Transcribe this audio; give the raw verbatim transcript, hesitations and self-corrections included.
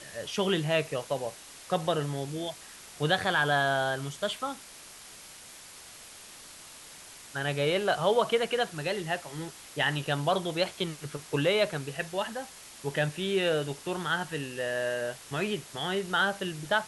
شغل الهاك يعتبر، كبر الموضوع ودخل على المستشفى. ما انا جاي لك، هو كده كده في مجال الهاك عموما يعني. كان برضه بيحكي ان في الكليه كان بيحب واحده، وكان في دكتور معاها في ال- معيد معيد معاها في البتاع